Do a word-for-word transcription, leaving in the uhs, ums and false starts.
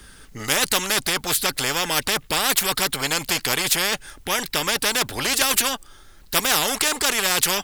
મેં તમને તે પુસ્તક લેવા માટે પાંચ વખત વિનંતી કરી છે, પણ તમે તેને ભૂલી જાઓ છો. તમે આવું કેમ કરી રહ્યા છો?